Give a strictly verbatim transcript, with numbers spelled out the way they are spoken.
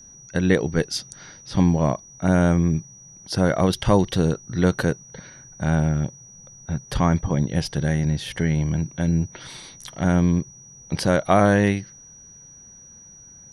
a little bit, somewhat. Um, so I was told to look at uh, a time point yesterday in his stream, and and um, and so I